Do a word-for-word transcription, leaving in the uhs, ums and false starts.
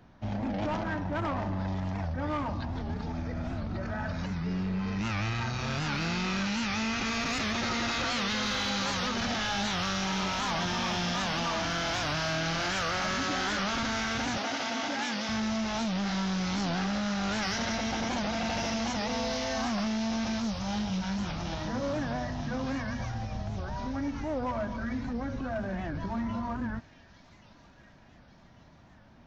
Keep going, come on, come on. You're right. twenty-four, three, four, seven, twenty-four.